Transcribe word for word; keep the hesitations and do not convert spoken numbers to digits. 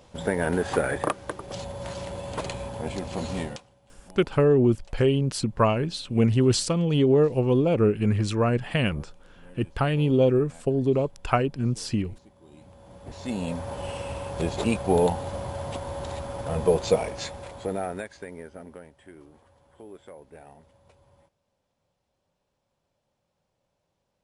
Thing on this side. Measured from here. Looked at her with pained surprise when he was suddenly aware of a letter in his right hand. A tiny letter folded up tight and sealed. The seam is equal on both sides. So now the next thing is I'm going to pull this all down.